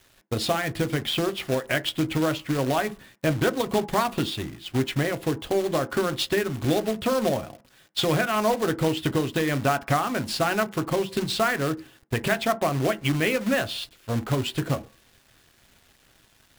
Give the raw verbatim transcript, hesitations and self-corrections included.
the scientific search for extraterrestrial life, and biblical prophecies, which may have foretold our current state of global turmoil. So head on over to coast to coast A M dot com and sign up for Coast Insider to catch up on what you may have missed from coast to coast.